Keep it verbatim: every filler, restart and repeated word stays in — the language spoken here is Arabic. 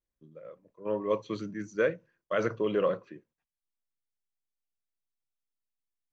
المكرونه بالوايت صوص دي ازاي، وعايزك تقول لي رايك فيها.